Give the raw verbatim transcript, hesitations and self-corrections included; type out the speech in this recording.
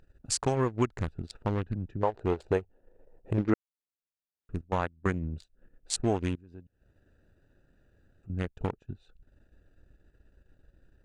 A score of woodcutters followed him tumultuously, in groups with wide brims, swarthy visaged from their torches.